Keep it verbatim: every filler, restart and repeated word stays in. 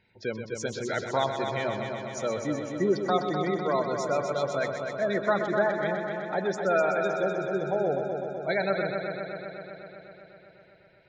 to essentially, I prompted him. So he, he was prompting me for all this stuff, and I was like, I need to prompt you back, man. I just, uh, I just dug this hole. I got nothing.